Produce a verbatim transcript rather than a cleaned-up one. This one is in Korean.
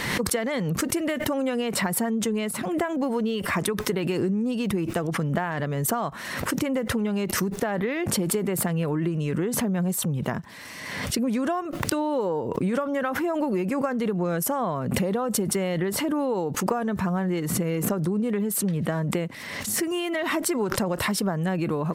독자는 푸틴 대통령의 자산 중에 상당 부분이 가족들에게 은닉이 돼 있다고 본다라면서 푸틴 대통령의 두 딸을 제재 대상에 올린 이유를 설명했습니다. 지금 유럽도 유럽연합 회원국 외교관들이 모여서 테러 제재를 새로 부과하는 방안에 대해서 논의를 했습니다. 근데 승인을 하지 못하고 다시 만나기로 하고